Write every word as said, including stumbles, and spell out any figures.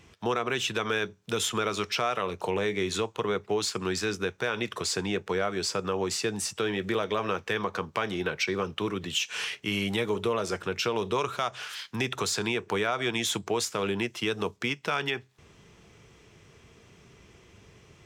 Moram reći da, me, da su me razočarale kolege iz oporbe, posebno iz S D P-a, nitko se nije pojavio sad na ovoj sjednici, to im je bila glavna tema kampanje, inače Ivan Turudić i njegov dolazak na čelo D O R H-a, nitko se nije pojavio, nisu postavili niti jedno pitanje.